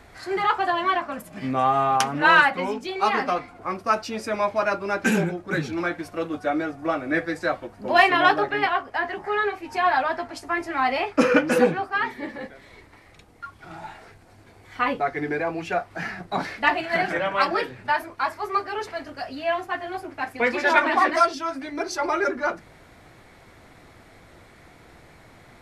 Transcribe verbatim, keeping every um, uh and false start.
Și unde era fata mai mare acolo? Na, nu știu. Atâta, am stat cinci semafoare adunate în București, numai pe străduțe, am mers blană, N F S a făcut-o. Băi, n-a luat-o pe, a trecut la oficial, a luat-o pe Ștefan cel Mare și s-a blocat. Hai. Dacă nimeream ușa... Dacă nimeream... Auzi, dar ați fost măgăruși pentru că ei erau în spatele nostru cu taxi. Păi și am dat jos din mers și am alergat.